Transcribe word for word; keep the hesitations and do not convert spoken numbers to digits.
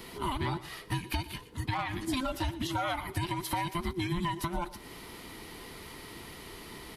Ja, kijk, ja, zie je dat? Bezwaar tegen het feit dat het nu een land wordt.